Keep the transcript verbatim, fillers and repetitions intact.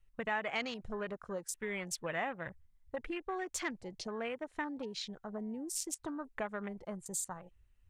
without any political experience whatever, the people attempted to lay the foundation of a new system of government and society.